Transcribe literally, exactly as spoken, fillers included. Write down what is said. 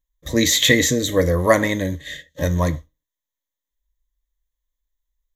police chases where they're running and, and like